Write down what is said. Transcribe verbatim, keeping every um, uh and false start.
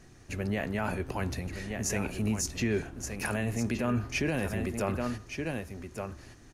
Netanyahu pointing and saying he needs due. Can anything be done? Should anything be done? Should anything be done?